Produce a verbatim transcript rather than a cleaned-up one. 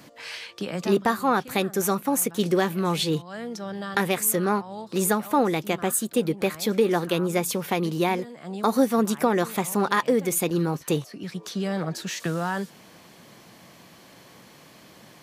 Les parents apprennent aux enfants ce qu'ils doivent manger. Inversement, les enfants ont la capacité de perturber l'organisation familiale en revendiquant leur façon à eux de s'alimenter.